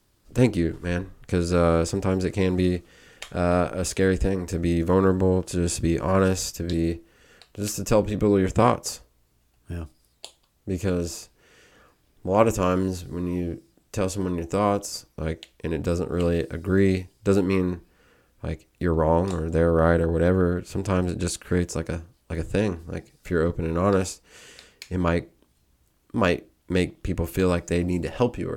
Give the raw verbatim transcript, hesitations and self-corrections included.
Thank you, man. Because uh, sometimes it can be uh, a scary thing to be vulnerable, to just be honest, to be just to tell people your thoughts. Yeah. Because a lot of times when you tell someone your thoughts, like, and it doesn't really agree, doesn't mean like you're wrong or they're right or whatever. Sometimes it just creates like a like a thing. Like if you're open and honest, it might might make people feel like they need to help you or